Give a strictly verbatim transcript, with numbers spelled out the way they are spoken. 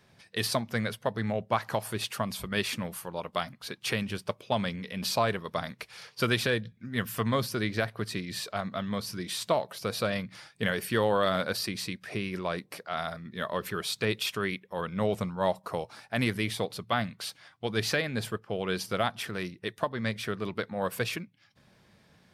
is something that's probably more back office transformational for a lot of banks. It changes the plumbing inside of a bank. So they said, you know, for most of these equities um, and most of these stocks, they're saying, you know, if you're a, a C C P like, um, you know, or if you're a State Street or a Northern Rock or any of these sorts of banks, what they say in this report is that actually it probably makes you a little bit more efficient.